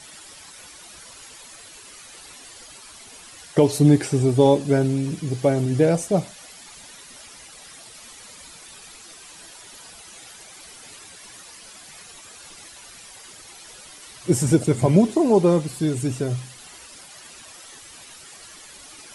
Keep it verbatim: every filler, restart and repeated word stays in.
Glaubst du, nächste Saison werden, wird Bayern wieder Erster? Ist es jetzt eine Vermutung oder bist du dir sicher?